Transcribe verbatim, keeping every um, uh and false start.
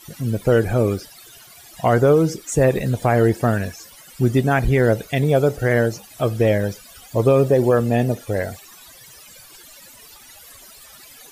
in the third hose, are those said in the fiery furnace. We did not hear of any other prayers of theirs, although they were men of prayer.